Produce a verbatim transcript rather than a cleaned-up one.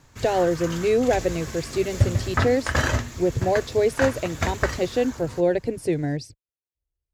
dollars in new revenue for students and teachers, with more choices and competition for Florida consumers.